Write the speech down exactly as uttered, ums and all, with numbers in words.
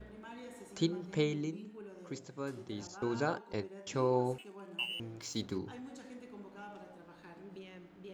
Tin Palin, Christopher de Souza, and Cho Si Du.